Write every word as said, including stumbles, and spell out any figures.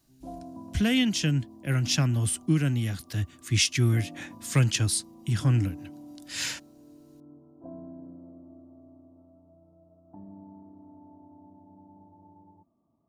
Pléann sin ar an seanós uairníochta faoi stúr Frántas í Chonlún.